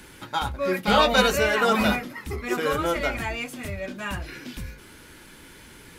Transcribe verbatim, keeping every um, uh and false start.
Porque, no, pero se le nota. Pero se ¿cómo nota. Se le agradece de verdad?